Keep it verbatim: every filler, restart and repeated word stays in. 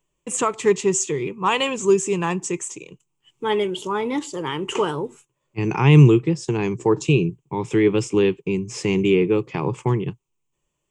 Let's talk church history. My name is Lucy and I'm sixteen. My name is Linus and I'm twelve. And I am Lucas and I am fourteen. All three of us live in San Diego, California.